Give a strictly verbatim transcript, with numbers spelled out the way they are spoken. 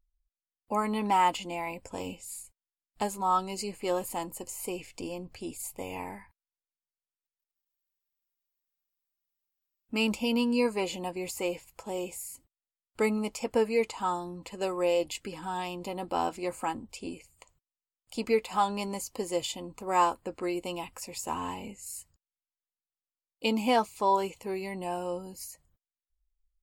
or an imaginary place, as long as you feel a sense of safety and peace there. Maintaining your vision of your safe place, bring the tip of your tongue to the ridge behind and above your front teeth. Keep your tongue in this position throughout the breathing exercise. Inhale fully through your nose.